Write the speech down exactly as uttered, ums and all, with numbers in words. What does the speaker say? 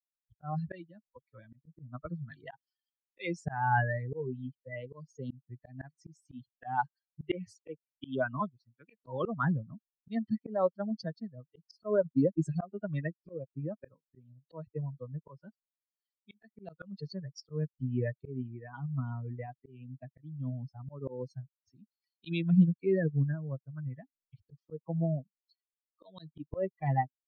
estabas bella porque obviamente tienes una personalidad pesada, egoísta, egocéntrica, narcisista, despectiva, ¿no? Yo siento que todo lo malo, ¿no? Mientras que la otra muchacha era extrovertida, quizás la otra también era extrovertida, pero tenía todo este montón de cosas. Mientras que la otra muchacha era extrovertida, querida, amable, atenta, cariñosa, amorosa, ¿sí? Y me imagino que de alguna u otra manera esto fue como, como el tipo de carácter